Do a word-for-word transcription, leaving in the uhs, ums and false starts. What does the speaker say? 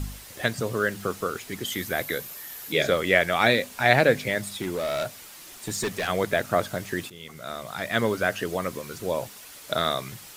pencil her in for first because she's that good. Yeah. So yeah, no, I, I had a chance to uh, to sit down with that cross country team. Um, I, Emma was actually one of them as well. Um,